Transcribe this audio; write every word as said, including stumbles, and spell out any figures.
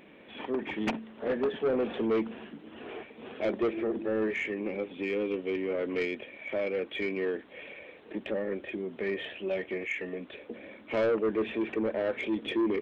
I just wanted to make a different version of the other video I made, how to tune your guitar into a bass-like instrument. However, this is going to actually tune it.